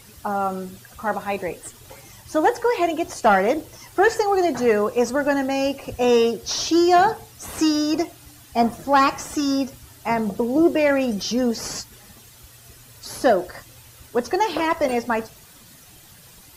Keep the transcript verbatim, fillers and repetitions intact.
um, carbohydrates. So let's go ahead and get started. First thing we're going to do is we're going to make a chia seed and flaxseed and blueberry juice soak. What's going to happen is my